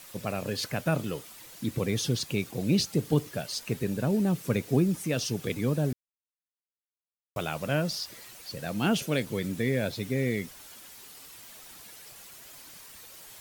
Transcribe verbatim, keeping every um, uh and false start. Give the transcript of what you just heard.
para rescatarlo. Y por eso es que con este podcast, que tendrá una frecuencia superior a las palabras, será más frecuente, así que